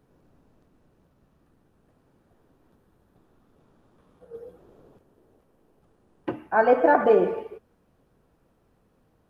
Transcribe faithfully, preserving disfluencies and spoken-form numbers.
A letra B.